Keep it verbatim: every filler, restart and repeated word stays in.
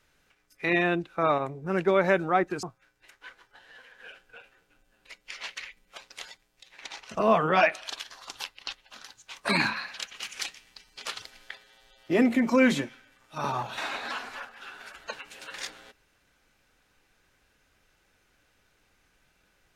And uh, I'm going to go ahead and write this. All right. In conclusion, uh,